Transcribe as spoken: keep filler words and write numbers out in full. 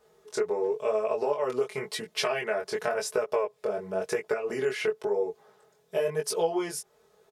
Uh, a lot are looking to China to kind of step up and uh, take that leadership role. And it's always